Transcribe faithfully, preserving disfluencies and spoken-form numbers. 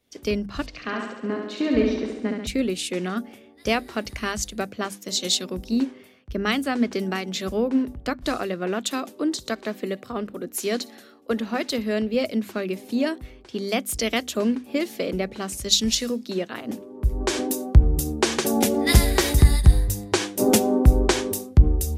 Den Podcast Natürlich ist natürlich schöner, der Podcast über plastische Chirurgie, gemeinsam mit den beiden Chirurgen Doktor Oliver Lotter und Doktor Philipp Braun produziert. Und heute hören wir in Folge vier die letzte Rettung, Hilfe in der plastischen Chirurgie rein.